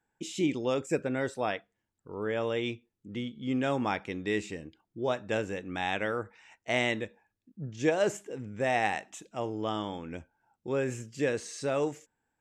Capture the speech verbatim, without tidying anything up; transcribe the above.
She looks at the nurse like, really? Do you know my condition? What does it matter? And just that alone was just so